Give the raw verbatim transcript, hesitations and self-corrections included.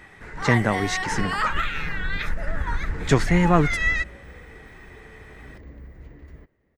ジェンダーを意識するのか。女性は